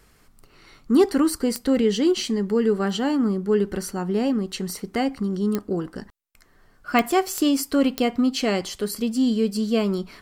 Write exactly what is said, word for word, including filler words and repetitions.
Нет в русской истории женщины более уважаемой и более прославляемой, чем святая княгиня Ольга. Хотя все историки отмечают, что среди ее деяний